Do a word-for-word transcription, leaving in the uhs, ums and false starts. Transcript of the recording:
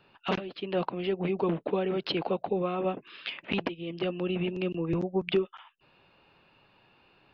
Aba icyenda bakomeje guhigwa bukware bakekwa ko baba bidegembya muri bimwe mu bihugu byo